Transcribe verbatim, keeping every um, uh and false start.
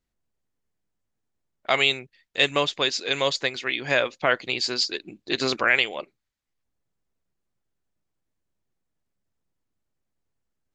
I mean, in most places, in most things where you have pyrokinesis, it, it doesn't burn anyone.